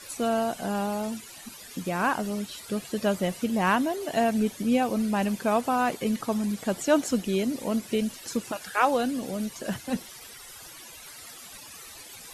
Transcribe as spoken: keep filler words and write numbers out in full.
äh, ja, also ich durfte da sehr viel lernen, äh, mit mir und meinem Körper in Kommunikation zu gehen und dem zu vertrauen und